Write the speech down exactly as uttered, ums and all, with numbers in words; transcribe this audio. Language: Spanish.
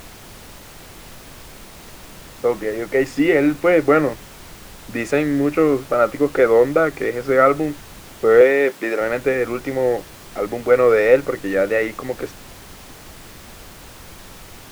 Ok, ok, sí, él pues bueno, dicen muchos fanáticos que Donda, que es ese álbum, fue literalmente el último álbum bueno de él, porque ya de ahí como que